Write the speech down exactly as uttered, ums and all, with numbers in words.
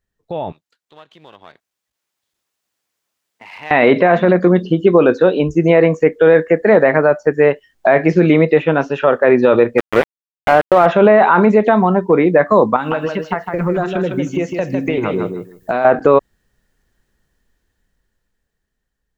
কম। তোমার কি মনে হয়? হ্যাঁ, এটা আসলে তুমি ঠিকই বলেছো। ইঞ্জিনিয়ারিং সেক্টরের ক্ষেত্রে দেখা যাচ্ছে যে আহ, কিছু লিমিটেশন আছে সরকারি জবের ক্ষেত্রে। আহ, তো আসলে আমি যেটা মনে করি, দেখো বাংলাদেশে থাকতে হলে আসলে বিসিএস টা দিতেই হবে। আহ, তো